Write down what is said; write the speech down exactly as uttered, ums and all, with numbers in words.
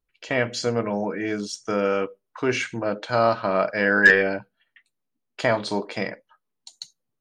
Camp Seminole is the Pushmataha Area Council camp.